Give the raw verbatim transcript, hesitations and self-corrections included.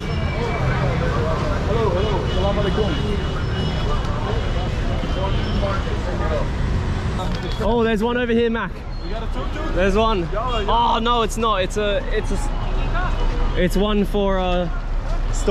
Halo, halo, assalamualaikum. Oh, there's one over here, Mac. You got a tuk-tuk? There's one. Oh no, it's not. It's a, it's a, it's one for uh.